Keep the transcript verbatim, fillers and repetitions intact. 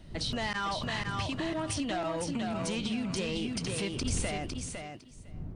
Now, now people want to know, did you date fifty cent?